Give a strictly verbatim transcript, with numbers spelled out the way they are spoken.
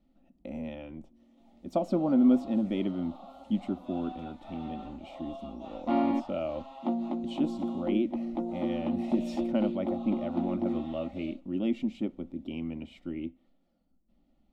And it's also one of the most innovative and future-forward entertainment industries in the world. And so it's just great, and it's kind of like I think everyone has a love-hate relationship with the game industry.